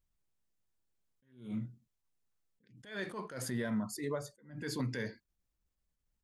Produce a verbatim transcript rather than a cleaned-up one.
El, el té de coca se llama, sí, básicamente es un té.